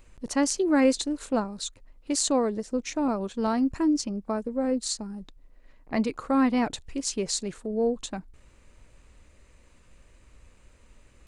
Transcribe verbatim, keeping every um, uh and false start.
But as he raised the flask, he saw a little child lying panting by the roadside, and it cried out piteously for water.